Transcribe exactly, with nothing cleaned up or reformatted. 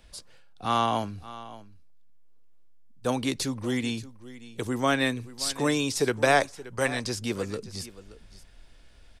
Um, don't get too greedy. If we're running screens to the back, Brendan, just give a look. Just